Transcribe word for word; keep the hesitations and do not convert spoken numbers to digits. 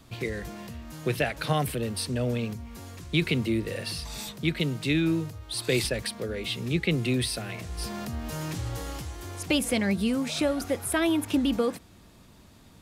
here with that confidence, knowing you can do this. You can do space exploration. You can do science. Space Center U shows that science can be both